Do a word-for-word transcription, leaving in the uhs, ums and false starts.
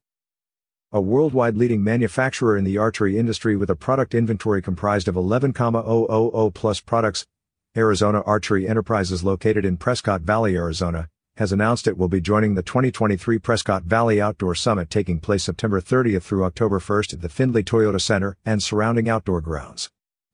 A worldwide leading manufacturer in the archery industry with a product inventory comprised of eleven thousand plus products, Arizona Archery Enterprises, located in Prescott Valley, Arizona, has announced it will be joining the twenty twenty-three Prescott Valley Outdoor Summit taking place September thirtieth through October first at the Findlay Toyota Center and surrounding outdoor grounds.